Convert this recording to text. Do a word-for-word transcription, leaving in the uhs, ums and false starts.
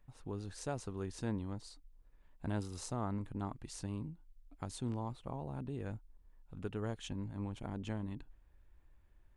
was excessively sinuous, and as the sun could not be seen, I soon lost all idea of the direction in which I had journeyed.